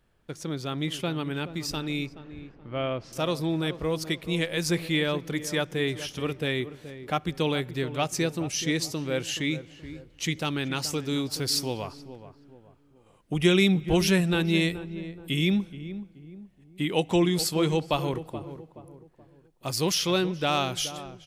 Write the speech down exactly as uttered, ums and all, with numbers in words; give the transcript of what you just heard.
Tak chceme zamýšľať, máme napísaný v starozmluvnej prorockej knihe Ezechiel tridsiatej štvrtej kapitole, kde v dvadsiatom šiestom verši čítame nasledujúce slova. Udelím požehnanie im i okoliu svojho pahorku a zošlem dážď